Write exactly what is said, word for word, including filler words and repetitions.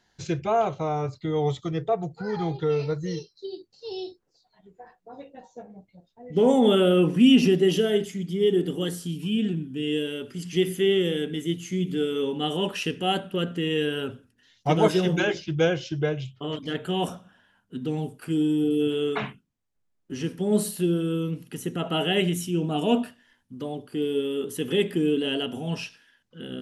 Je sais pas, enfin, parce qu'on ne se connaît pas beaucoup, donc euh, vas-y. Bon, euh, oui, j'ai déjà étudié le droit civil, mais euh, puisque j'ai fait euh, mes études euh, au Maroc, je sais pas, toi, tu es, Ah, moi, je basé suis en... belge, je suis belge, je suis belge. Oh, d'accord. Donc, euh, je pense euh, que c'est pas pareil ici au Maroc. Donc, euh, c'est vrai que la, la branche